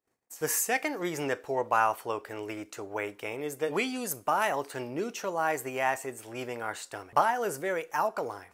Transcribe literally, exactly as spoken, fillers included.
The second reason that poor bile flow can lead to weight gain is that we use bile to neutralize the acids leaving our stomach. Bile is very alkaline,